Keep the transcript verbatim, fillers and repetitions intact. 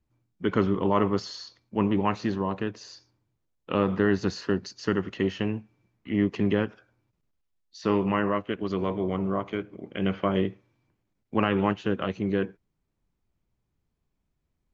because a lot of us, when we launch these rockets, uh, there is a cert certification you can get. So my rocket was a level one rocket, and if I, when I launch it, I can get